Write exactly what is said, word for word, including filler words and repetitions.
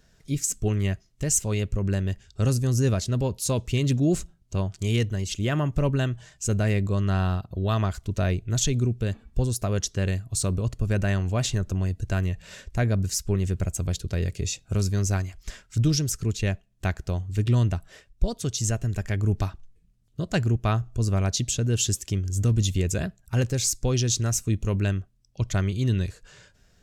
i wspólnie te swoje problemy rozwiązywać. No bo co pięć głów, to nie jedna. Jeśli ja mam problem, zadaję go na łamach tutaj naszej grupy, pozostałe cztery osoby odpowiadają właśnie na to moje pytanie, tak aby wspólnie wypracować tutaj jakieś rozwiązanie. W dużym skrócie tak to wygląda. Po co Ci zatem taka grupa? No ta grupa pozwala Ci przede wszystkim zdobyć wiedzę, ale też spojrzeć na swój problem oczami innych.